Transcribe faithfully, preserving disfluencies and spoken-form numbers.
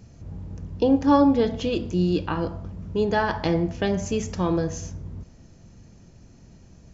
Eng Tow Jose D'Almeida and Francis Thomas